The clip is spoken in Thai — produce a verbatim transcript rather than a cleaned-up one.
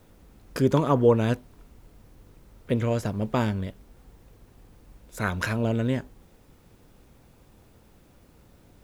คือต้องเอาโบนัสเป็นโทรศัพท์มะปรางเนี่ยสามครั้งแล้วนะเนี่ย